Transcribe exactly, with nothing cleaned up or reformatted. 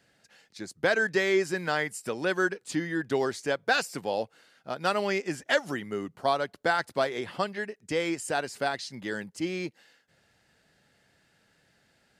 Just better days and nights delivered to your doorstep. Best of all, uh, not only is every Mood product backed by a one hundred day satisfaction guarantee,